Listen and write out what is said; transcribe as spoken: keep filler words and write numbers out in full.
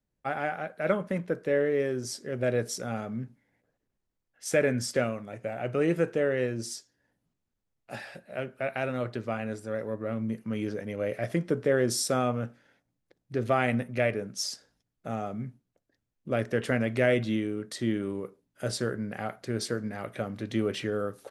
I, I I don't think that there is or that it's um set in stone like that. I believe that there is I, I don't know if divine is the right word, but I'm, I'm gonna use it anyway. I think that there is some divine guidance. Um, like they're trying to guide you to a certain out to a certain outcome to do what you're